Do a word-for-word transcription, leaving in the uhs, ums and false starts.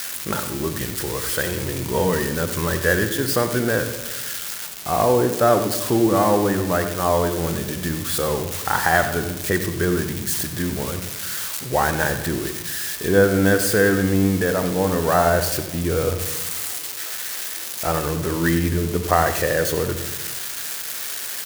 I'm not looking for fame and glory or nothing like that. It's just something that I always thought was cool. I always liked and I always wanted to do. So I have the capabilities to do one. Why not do it? It doesn't necessarily mean that I'm going to rise to be a, I don't know, the Reed of the podcast or the